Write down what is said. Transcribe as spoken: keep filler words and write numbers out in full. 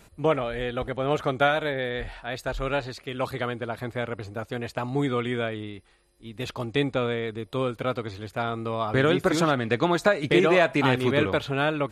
Bueno, eh, lo que podemos contar eh, a estas horas es que, lógicamente, la agencia de representación está muy dolida y, y descontenta de, de todo el trato que se le está dando a Pero Vinicius. Él personalmente, ¿cómo está y qué Pero idea tiene de futuro? A nivel personal, lo